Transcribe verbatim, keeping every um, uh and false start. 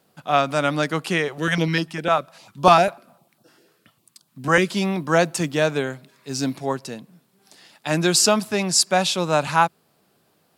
uh, that I'm like, okay, we're going to make it up. But breaking bread together is important. And there's something special that happens